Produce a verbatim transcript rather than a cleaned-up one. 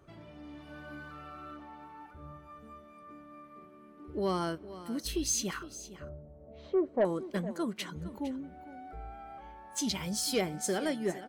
我不去想是否能够成功，既然选择了远